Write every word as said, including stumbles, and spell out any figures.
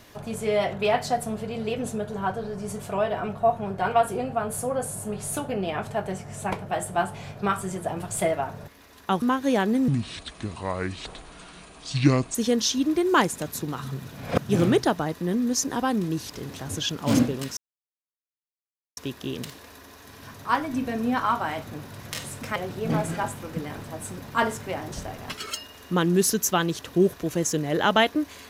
diese Wertschätzung für die Lebensmittel hatte oder diese Freude am Kochen. Und dann war es irgendwann so, dass es mich so genervt hat, dass ich gesagt habe, weißt du was, ich mache es jetzt einfach selber. Auch Marianne nicht gereicht. Sie hat sich entschieden, den Meister zu machen. Ihre Mitarbeitenden müssen aber nicht den klassischen Ausbildungsweg gehen. Alle, die bei mir arbeiten, das keiner jemals Gastro gelernt hat, sind alles Quereinsteiger. Man müsse zwar nicht hochprofessionell arbeiten,